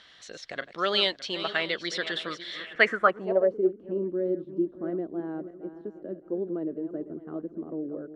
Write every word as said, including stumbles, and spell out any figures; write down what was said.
It's got a brilliant team behind it, researchers from places like the University of Cambridge, the Climate Lab. It's just a goldmine of insights on how this model works.